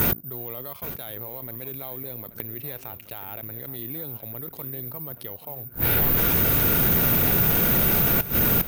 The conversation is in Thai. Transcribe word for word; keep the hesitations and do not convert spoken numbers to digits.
ดูแล้วก็เข้าใจเพราะว่ามันไม่ได้เล่าเรื่องแบบเป็นวิทยาศาสตร์จ๋าแต่มันก็มีเรื่องของมนุษย์คนหนึ่งเข้ามาเกี่ยวข้อง